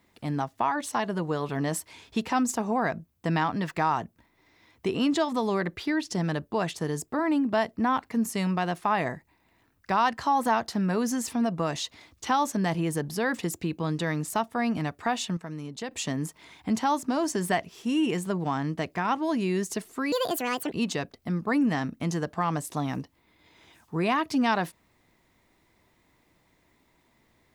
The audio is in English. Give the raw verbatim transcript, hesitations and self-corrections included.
In the far side of the wilderness, he comes to Horeb, the mountain of God. The angel of the Lord appears to him in a bush that is burning but not consumed by the fire. God calls out to Moses from the bush, tells him that he has observed his people enduring suffering and oppression from the Egyptians, and tells Moses that he is the one that God will use to free the Israelites from Egypt and bring them into the promised land. Reacting out of